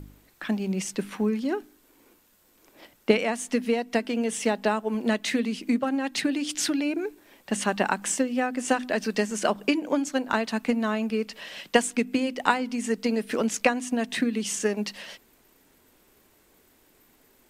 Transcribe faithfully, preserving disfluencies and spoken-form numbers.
Kann die nächste Folie? Der erste Wert, da ging es ja darum, natürlich übernatürlich zu leben. Das hatte Axel ja gesagt, also dass es auch in unseren Alltag hineingeht. Das Gebet, all diese Dinge für uns ganz natürlich sind.